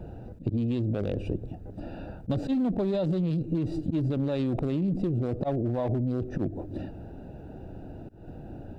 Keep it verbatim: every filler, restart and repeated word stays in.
її збереження. На сильно пов'язані із, із землею українців звертав увагу Мірчук.